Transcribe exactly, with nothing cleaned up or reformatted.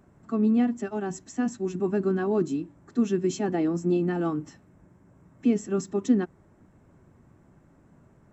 kominiarce oraz psa służbowego na łodzi, którzy wysiadają z niej na ląd. Pies rozpoczyna